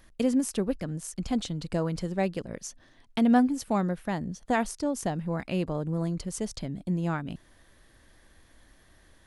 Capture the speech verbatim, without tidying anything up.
It is Mister Wickham's intention to go into the regulars, and among his former friends there are still some who are able and willing to assist him in the army.